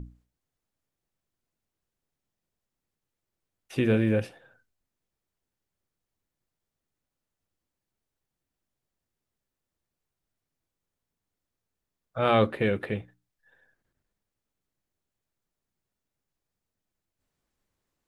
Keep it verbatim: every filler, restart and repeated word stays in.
Sí, Adidas. Ah, ok, ok.